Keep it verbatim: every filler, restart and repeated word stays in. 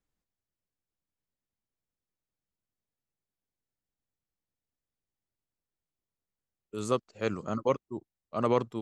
بالظبط، حلو. انا برضو انا برضو